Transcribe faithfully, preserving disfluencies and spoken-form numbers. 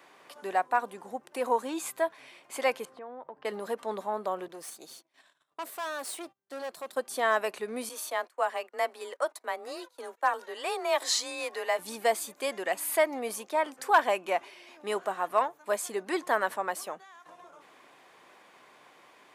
de la part du groupe terroriste? C'est la question auquel nous répondrons dans le dossier. Enfin, suite de notre entretien avec le musicien touareg Nabil Othmani qui nous parle de l'énergie et de la vivacité de la scène musicale touareg. Mais auparavant, voici le bulletin d'information.